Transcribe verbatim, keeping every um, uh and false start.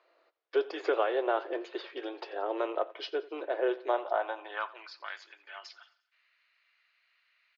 Wird diese Reihe nach endlich vielen Termen abgeschnitten, erhält man eine Näherungsweise Inverse.